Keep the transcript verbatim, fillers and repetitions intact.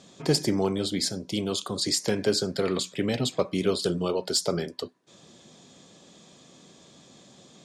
Hay testimonios bizantinos consistentes entre los primeros papiros del Nuevo Testamento.